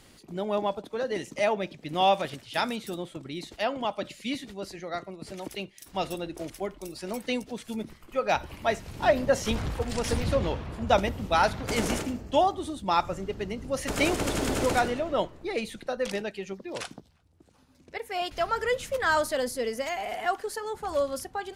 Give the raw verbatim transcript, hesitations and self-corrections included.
não é o mapa de escolha deles. É uma equipe nova, a gente já mencionou sobre isso. É um mapa difícil de você jogar quando você não tem uma zona de conforto, quando você não tem o costume de jogar. Mas ainda assim, como você mencionou, fundamento básico existe em todos os mapas, independente de você tem o costume de jogar nele ou não. E é isso que tá devendo aqui o Jogo de Ouro. Perfeito, é uma grande final, senhoras e senhores. É, é o que o Celão falou, você pode